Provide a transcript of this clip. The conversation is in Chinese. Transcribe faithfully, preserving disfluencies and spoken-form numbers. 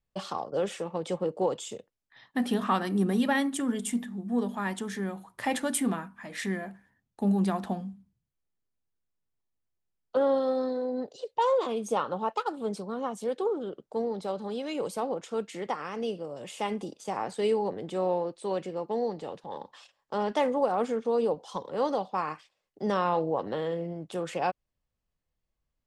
好的时候就会过去。那挺好的。你们一般就是去徒步的话，就是开车去吗？还是公共交通？嗯，一般来讲的话，大部分情况下其实都是公共交通，因为有小火车直达那个山底下，所以我们就坐这个公共交通。呃，但如果要是说有朋友的话，那我们就是要